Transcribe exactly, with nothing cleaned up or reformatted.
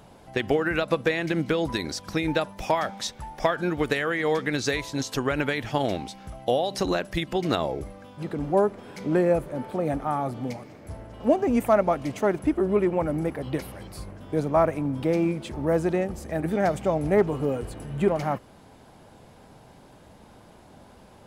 They boarded up abandoned buildings, cleaned up parks, partnered with area organizations to renovate homes, all to let people know you can work, live, and play in Osborn. One thing you find about Detroit is people really want to make a difference. There's a lot of engaged residents, and if you don't have strong neighborhoods, you don't have